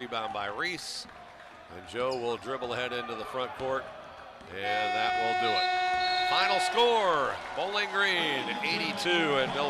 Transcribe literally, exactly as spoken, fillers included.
Rebound by Reese, and Joe will dribble ahead into the front court, and that will do it. Final score, Bowling Green eighty-two and Mill